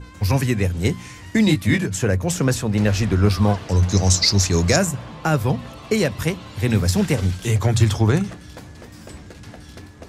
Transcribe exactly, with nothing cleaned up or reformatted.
En janvier dernier, une étude sur la consommation d'énergie de logement, en l'occurrence chauffé au gaz, avant et après rénovation thermique. Et qu'ont-ils trouvé ?